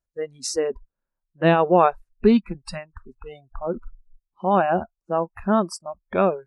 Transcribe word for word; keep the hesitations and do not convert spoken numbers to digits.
Then he said, Thou wife, be content with being Pope. Higher thou canst not go.